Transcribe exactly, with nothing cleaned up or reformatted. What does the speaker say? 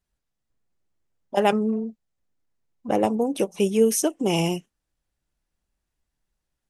ba lăm ba lăm bốn chục thì dư sức mà.